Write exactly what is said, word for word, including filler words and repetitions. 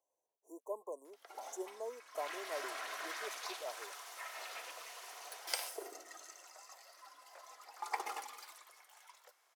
ही company Chennai, Tamil Nadu येथे स्थित आहे.